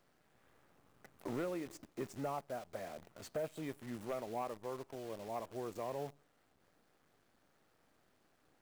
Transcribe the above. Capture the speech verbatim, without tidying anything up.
really it's it's not that bad, especially if you've run a lot of vertical and a lot of horizontal.